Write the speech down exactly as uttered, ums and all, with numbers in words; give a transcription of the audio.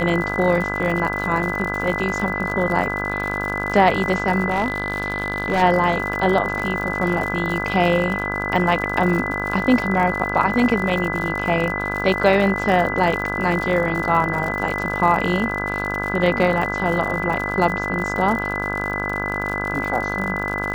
in tours during that time, because they do something called like Dirty December, where like a lot of people from like the U K and like um I think America, but I think it's mainly the U K, they go into like Nigeria and Ghana like to party, so they go like to a lot of like clubs and stuff. Interesting.